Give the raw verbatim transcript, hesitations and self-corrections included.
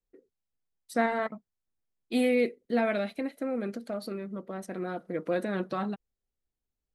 O sea, y la verdad es que en este momento Estados Unidos no puede hacer nada porque puede tener todas las